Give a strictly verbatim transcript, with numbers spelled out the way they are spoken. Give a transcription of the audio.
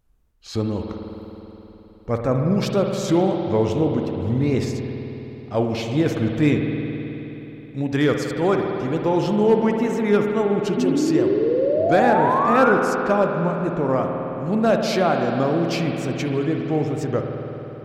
Сынок, потому что все должно быть вместе. А уж если ты мудрец в Торе, тебе должно быть известно лучше, чем всем. Берех эрец кадма и Тора. Вначале научиться человек должен себя